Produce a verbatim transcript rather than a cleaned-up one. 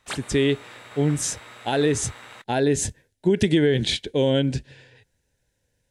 C C uns alles, alles Gute gewünscht und